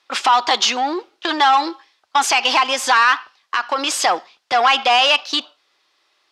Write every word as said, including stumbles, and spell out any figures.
por falta de um, tu não consegue realizar a comissão. Então, a ideia é que